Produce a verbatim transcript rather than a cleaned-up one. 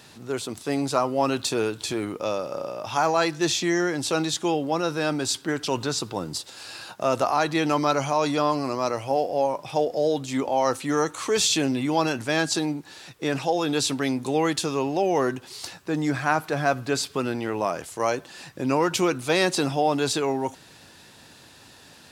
There's some things I wanted to, to uh, highlight this year in Sunday school. One of them is spiritual disciplines. Uh, the idea, no matter how young, no matter how, how old you are, if you're a Christian, you want to advance in, in holiness and bring glory to the Lord, then you have to have discipline in your life, right? In order to advance in holiness, it will require